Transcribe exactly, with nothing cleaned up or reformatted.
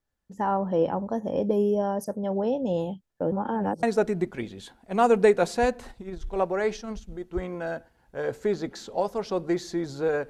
sau thì ông có thể đi uh, sông Nho Quế nè, rồi nó is that it decreases. Another data set is collaborations between uh, uh, physics authors. So this is uh,